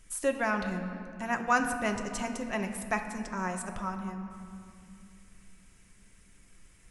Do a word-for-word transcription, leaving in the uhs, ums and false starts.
stood round him, and at once bent attentive and expectant eyes upon him.